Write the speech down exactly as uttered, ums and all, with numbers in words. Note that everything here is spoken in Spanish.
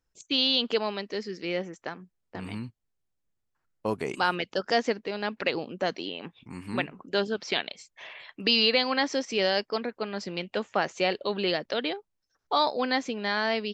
Sí, ¿en qué momento de sus vidas están también? Ujú. Ok. Va, me toca hacerte una pregunta a ti. Ujú. Bueno, dos opciones. ¿Vivir en una sociedad con reconocimiento facial obligatorio o una asignada de